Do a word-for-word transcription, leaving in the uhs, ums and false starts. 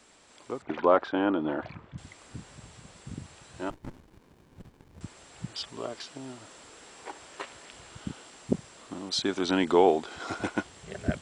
Look, there's black sand in there. Yeah. There's some black sand. Well, let's see if there's any gold. Yeah, that